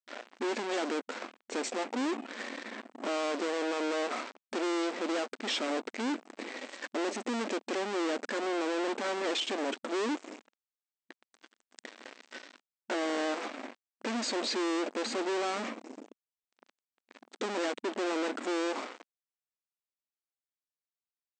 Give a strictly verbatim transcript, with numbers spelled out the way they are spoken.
výhľadok cesnaku, kde máme tri riadky šalotky a medzi týmito tromi riadkami mám momentálne ešte mrkvu. Tady som si posadila v tom riadku, kde mám mrkvu,